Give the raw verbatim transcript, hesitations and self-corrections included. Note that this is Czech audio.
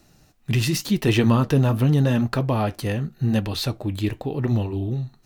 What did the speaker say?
Když zjistíte, že máte na vlněném kabátě nebo saku dírku od molů,